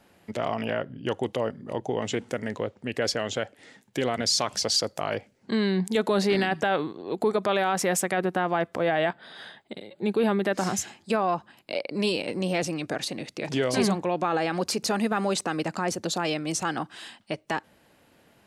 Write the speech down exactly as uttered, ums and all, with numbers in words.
on ja joku, toi, joku on sitten, niin kuin, että mikä se on se tilanne Saksassa tai mm, joku on siinä, että kuinka paljon asiassa käytetään vaippoja ja niin kuin ihan mitä tahansa. Joo, niin, niin Helsingin pörssin yhtiöt. Joo. Siis on globaaleja, mutta sitten se on hyvä muistaa, mitä Kaisa tuossa aiemmin sanoi, että